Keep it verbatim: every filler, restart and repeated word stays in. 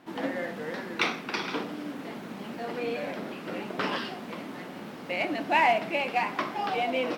Để nó phải kê cả. Để